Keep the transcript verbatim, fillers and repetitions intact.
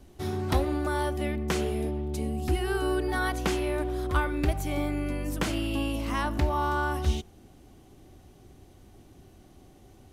Oh mother dear, do you not hear our mittens we have washed?